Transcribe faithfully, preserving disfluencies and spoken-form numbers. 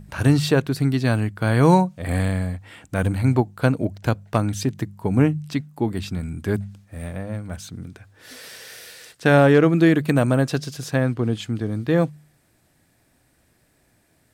다른 씨앗도 생기지 않을까요? 예, 나름 행복한 옥탑방 시트콤을 찍고 계시는 듯. 예, 맞습니다. 자, 여러분도 이렇게 나만의 차차차 사연 보내주시면 되는데요.